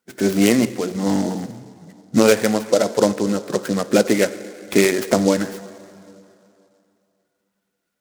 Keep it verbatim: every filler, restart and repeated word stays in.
estés bien y pues no, no dejemos para pronto una próxima plática, que están buenas.